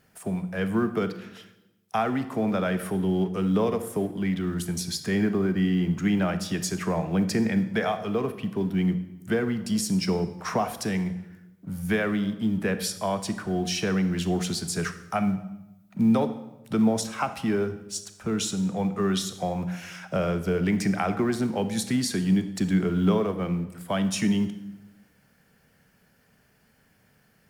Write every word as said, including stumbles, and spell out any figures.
from ever, but I recall that I follow a lot of thought leaders in sustainability, in green I T, et cetera on LinkedIn, and there are a lot of people doing a very decent job crafting very in-depth articles, sharing resources, et cetera. I'm not the most happiest person on earth on uh, the LinkedIn algorithm, obviously, so you need to do a lot of um, fine-tuning